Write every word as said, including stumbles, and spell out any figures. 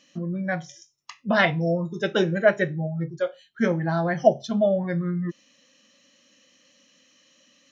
มึงนัดบ่ายโมงกูจะตื่นตั้งแต่เจ็ดโมงเลยกูจะเผื่อเวลาไว้หกชั่วโมงเลยมึง